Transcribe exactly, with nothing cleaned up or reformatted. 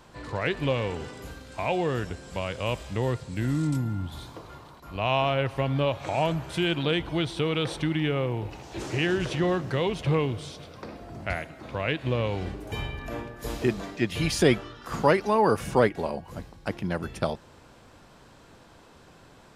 Kreitlow, powered by Up North News. Live from the haunted Lake Wissota studio, here's your ghost host, Pat Kreitlow. Did did he say Kreitlow or Freightlow? I, I can never tell.